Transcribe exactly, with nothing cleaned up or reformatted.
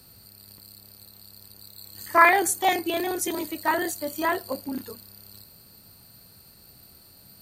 Harlesden tiene un significado especial oculto.